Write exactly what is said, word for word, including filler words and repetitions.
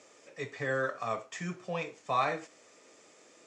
a pair of two point five